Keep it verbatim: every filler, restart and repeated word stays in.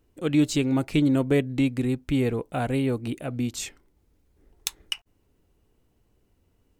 Odiechieng' ma kiny nobed digri piero ariyo gi abich